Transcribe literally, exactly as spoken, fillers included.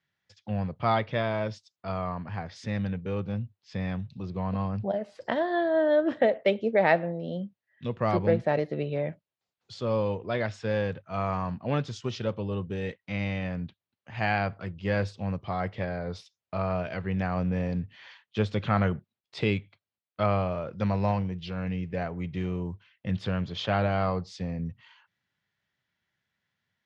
on the podcast. Um, I have Sam in the building. Sam, what's going on? What's up? Thank you for having me. No problem. Super excited to be here. So, like I said, um, I wanted to switch it up a little bit and have a guest on the podcast uh, every now and then, just to kind of take uh, them along the journey that we do in terms of shout outs and